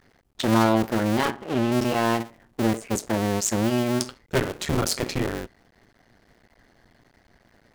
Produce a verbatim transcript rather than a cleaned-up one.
Jamal growing up in India with his brother Salim. They're the two musketeers.